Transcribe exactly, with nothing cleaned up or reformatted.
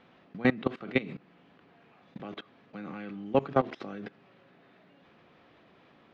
went off again, but when I looked outside,